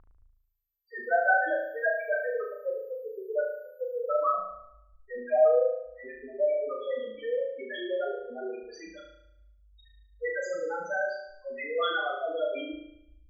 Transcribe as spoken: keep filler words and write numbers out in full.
Se trata de la primera aplicación de procesos estructuras programadas, centrado en el flujo de economía y empleo y en ayudar a los que más lo necesitan. Estas ordenanzas continúan avanzando la política